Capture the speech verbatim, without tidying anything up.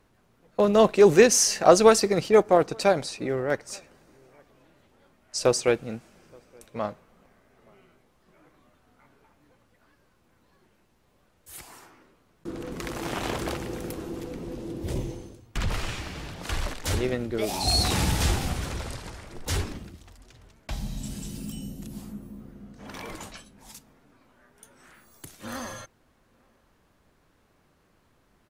Oh no, kill this, otherwise you can hero power two times, you're wrecked. So threatening. Come on. Living goods.